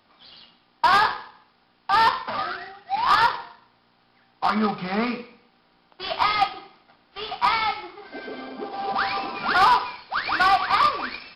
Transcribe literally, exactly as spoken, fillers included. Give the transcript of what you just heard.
Are you okay? The egg! The egg! Oh, my egg!